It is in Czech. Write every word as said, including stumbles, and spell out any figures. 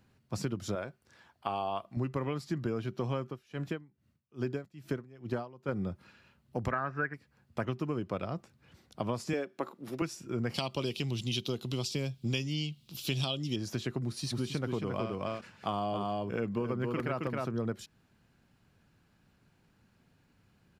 Asi dobře. A můj problém s tím byl, že tohle to všem těm lidem v té firmě udělalo ten obrázek, takhle to bude vypadat. A vlastně pak vůbec nechápali, jak je možný, že to jakoby vlastně není finální věc, že jako musí skutečně nakodovat. A, a, a bylo tam několikrát, tam jsem měl nepří...